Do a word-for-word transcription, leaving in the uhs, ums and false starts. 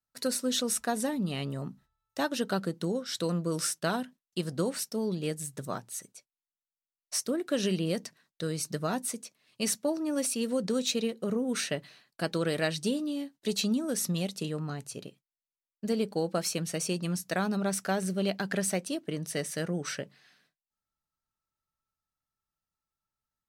кто слышал сказания о нем, так же, как и то, что он был стар и вдовствовал лет с двадцать. Столько же лет, то есть двадцать, исполнилось и его дочери Руше, которой рождение причинило смерть ее матери. Далеко по всем соседним странам рассказывали о красоте принцессы Руши.